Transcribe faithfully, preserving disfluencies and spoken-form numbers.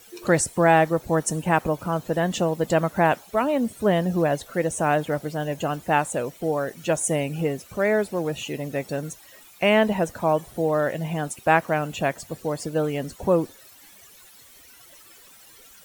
Chris Bragg reports in Capitol Confidential that Democrat Brian Flynn, who has criticized Representative John Faso for just saying his prayers were with shooting victims, and has called for enhanced background checks before civilians, quote,